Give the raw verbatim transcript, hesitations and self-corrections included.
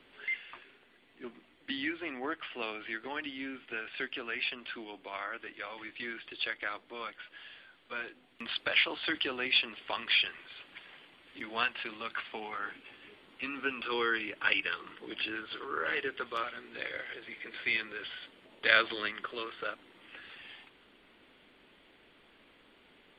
you'll be using workflows. You're going to use the circulation toolbar that you always use to check out books, but in special circulation functions, you want to look for inventory item, which is right at the bottom there, as you can see in this dazzling close-up.